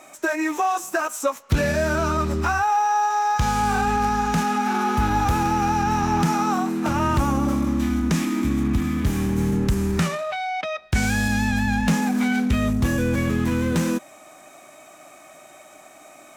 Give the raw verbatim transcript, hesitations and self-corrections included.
Та его сдаться в плен.